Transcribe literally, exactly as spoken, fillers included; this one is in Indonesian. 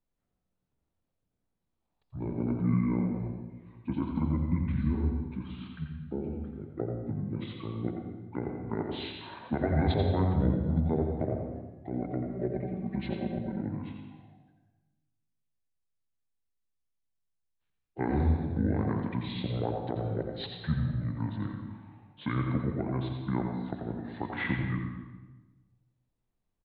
Nah, di yang jas ekstrim ini dia jas sekitar delapan belas kalau nggak nggak delapan belas sampai dua puluh karakter kalau kalau muatan satu jas apa sampai guys. Ah, pokoknya jadi semacam mod skin gitu sih. Saya itu pokoknya setiap faction gitu.